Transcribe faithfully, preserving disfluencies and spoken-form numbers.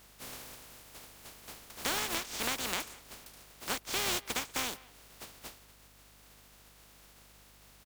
閉まります。ご注意ください。